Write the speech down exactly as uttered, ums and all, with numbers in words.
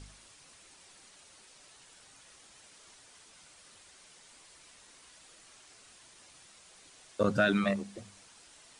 Totalmente.